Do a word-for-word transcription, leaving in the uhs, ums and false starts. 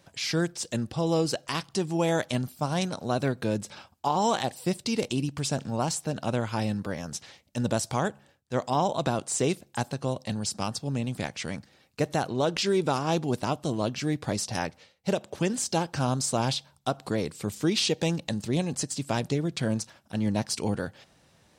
Shirts and polos, activewear, and fine leather goods, all at fifty to eighty percent less than other high-end brands. And the best part? They're all about safe, ethical, and responsible manufacturing. Get that luxury vibe without the luxury price tag. Hit up quince.com slash upgrade for free shipping and three sixty-five day returns on your next order.